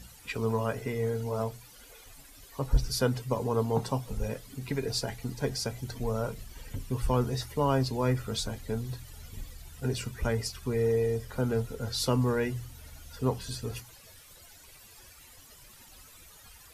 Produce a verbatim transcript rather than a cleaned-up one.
which on the right here as well. If I press the centre button when I'm on top of it, and give it a second, it takes a second to work, you'll find this flies away for a second and it's replaced with kind of a summary synopsis of the